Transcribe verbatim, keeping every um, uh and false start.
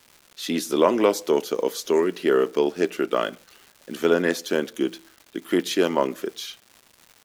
She is the long-lost daughter of storied hero Bill Heterodyne and villainess-turned-good Lucretia Mongvich.